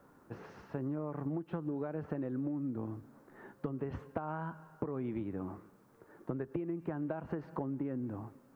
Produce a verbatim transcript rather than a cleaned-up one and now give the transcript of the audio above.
Señor, muchos lugares en el mundo donde está prohibido, donde tienen que andarse escondiendo,